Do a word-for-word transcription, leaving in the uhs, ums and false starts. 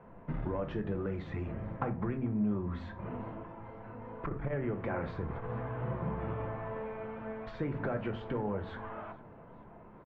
Roger de Lacy, I bring you news. Prepare your garrison. Safeguard your stores.